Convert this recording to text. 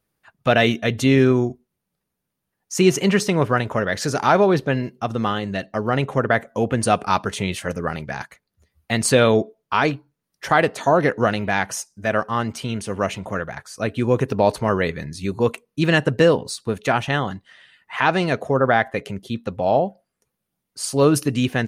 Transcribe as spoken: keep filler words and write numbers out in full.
But I, I do see it's interesting with running quarterbacks because I've always been of the mind that a running quarterback opens up opportunities for the running back. And so I try to target running backs that are on teams of rushing quarterbacks. Like you look at the Baltimore Ravens, you look even at the Bills with Josh Allen. Having a quarterback that can keep the ball slows the defense